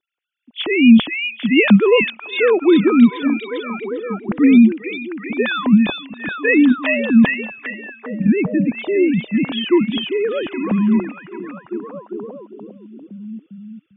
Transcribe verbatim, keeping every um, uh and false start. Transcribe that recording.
Change the envelope so we can bring down the space and make the decay short.